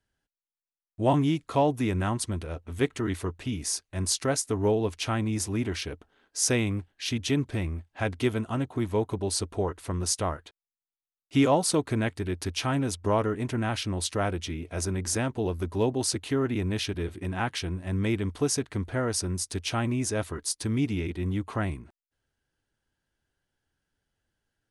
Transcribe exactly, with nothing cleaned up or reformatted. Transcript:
Wang Yi called the announcement a victory for peace and stressed the role of Chinese leadership, saying Xi Jinping had given unequivocal support from the start. He also connected it to China's broader international strategy as an example of the global security initiative in action and made implicit comparisons to Chinese efforts to mediate in Ukraine.